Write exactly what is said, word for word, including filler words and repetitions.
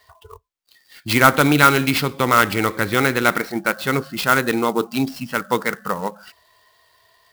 Girato a Milano il diciotto maggio in occasione della presentazione ufficiale del nuovo Team Sisal Poker Pro,